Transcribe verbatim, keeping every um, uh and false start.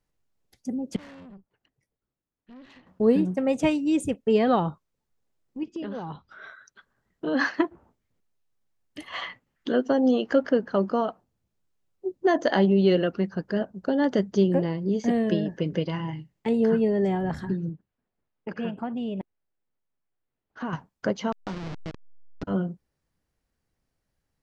จะไม่ใช่อุ้ยอืมจะไม่ใช่ยี่สิบปีแล้วเหรอวิจริงเหรอเออแล้วตอนนี้ก็คือเขาก็น่าจะอายุเยอะแล้วไหมคะก็ก็น่าจะจริงก็นะยี่เออสิบปีเป็นไปได้อายุค่ะเยอะแล้วล่ะค่ะอืมแต่เพลงเขาค่ะดีนะค่ะก็ชอบเออ